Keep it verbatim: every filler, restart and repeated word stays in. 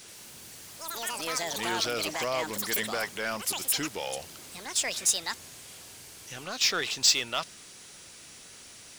Neos has a problem, Neos has a problem getting back down to the two ball. Yeah, I'm not sure he can see enough. Yeah, I'm not sure he can see enough.